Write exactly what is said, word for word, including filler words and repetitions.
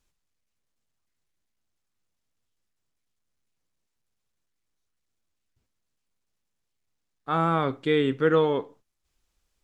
Ah, ok, pero